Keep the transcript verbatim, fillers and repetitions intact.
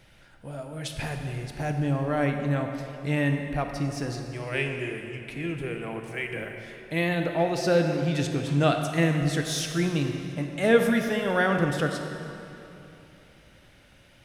Well, where's Padme? Is Padme all right? You know, and Palpatine says, in your anger, you killed her, Lord Vader. And all of a sudden, he just goes nuts, and he starts screaming, and everything around him starts